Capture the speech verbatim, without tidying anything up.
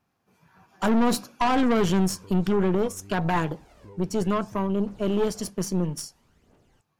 Almost all versions included a scabbard, which is not found in earliest specimens.